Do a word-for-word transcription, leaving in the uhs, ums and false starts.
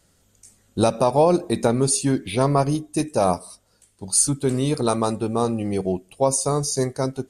La parole est à Monsieur Jean-Marie Tetart, pour soutenir l'amendement numéro trois cent cinquante-quatre.